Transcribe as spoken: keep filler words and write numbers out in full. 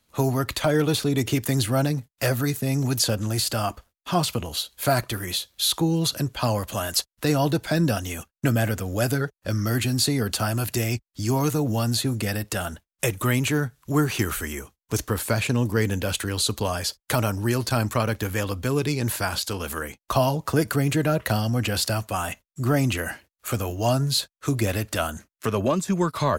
who work tirelessly to keep things running, everything would suddenly stop. Hospitals, factories, schools, and power plants, they all depend on you. No matter the weather, emergency, or time of day, you're the ones who get it done. At Grainger, we're here for you with professional-grade industrial supplies. Count on real-time product availability and fast delivery. Call, click Grainger dot com, or just stop by. Grainger, for the ones who get it done. For the ones who work hard